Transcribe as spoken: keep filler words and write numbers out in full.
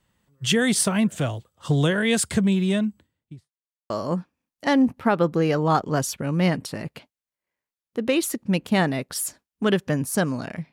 Jerry Seinfeld, hilarious comedian. And probably a lot less romantic. The basic mechanics would have been similar.